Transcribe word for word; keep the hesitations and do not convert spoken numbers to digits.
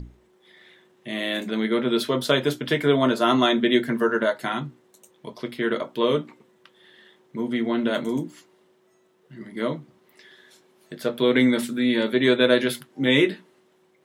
And then we go to this website. This particular one is online video converter dot com. We'll click here to upload. movie one dot move. There we go. It's uploading the, the uh, video that I just made.